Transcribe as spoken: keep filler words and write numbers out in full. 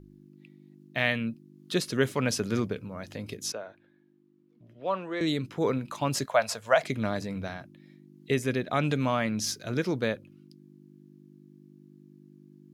And just to riff on this a little bit more, I think it's uh, one really important consequence of recognizing that is that it undermines a little bit